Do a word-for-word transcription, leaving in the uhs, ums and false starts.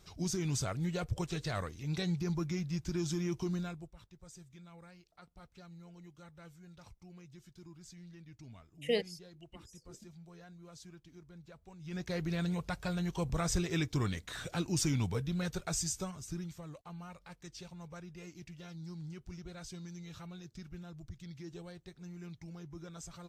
Ousseynou Sarr ñu jàpp ko ca Thiaroye Ngagne Demba Gueye di trésorier communal bu parti Pastef ginnaaw raay ak Pape Thiam ñoo nga ñu garde à vue ndax tuumay jëfi terroriste yu ñu leen di tuumal. Wuri Ndiaye bu parti Pastef Mboyaan mi waa sûreté urbaine jàppoon yéenekaay bi nee nañu takkal nañu ko bracelet électronique. Al Ousseynou Ba di maître assistant Serigne Fallou Amar ak Cheikhno Bari di ay étudiant ñoom ñëpp libération mi ngi ñuy xamal ne tribunal bu Pikine Guédiawaye teg nañu leen tuumay bëgg na saxal